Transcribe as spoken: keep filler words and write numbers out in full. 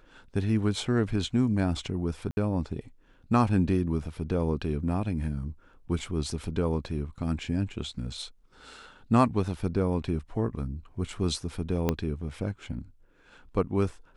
that he would serve his new master with fidelity, not indeed with the fidelity of Nottingham, which was the fidelity of conscientiousness, not with the fidelity of Portland, which was the fidelity of affection, but with